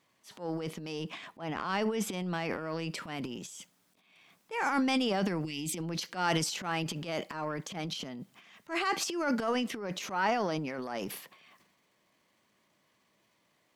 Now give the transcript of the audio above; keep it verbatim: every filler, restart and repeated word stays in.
with me when I was in my early twenties. There are many other ways in which God is trying to get our attention. Perhaps you are going through a trial in your life.